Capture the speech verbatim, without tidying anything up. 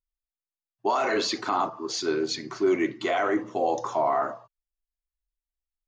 Waters' accomplices included Gary Paul Carr,